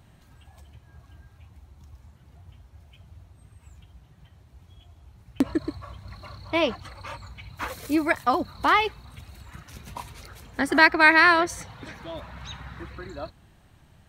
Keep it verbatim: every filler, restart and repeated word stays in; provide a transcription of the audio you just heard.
Hey, you re oh, bye. That's the back of our house. It's pretty though.